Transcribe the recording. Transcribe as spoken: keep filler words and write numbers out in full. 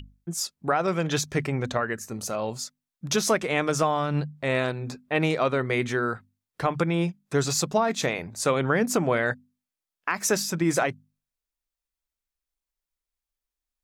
rather than just picking the targets themselves. Just like Amazon and any other major company, there's a supply chain. So in ransomware, access to these I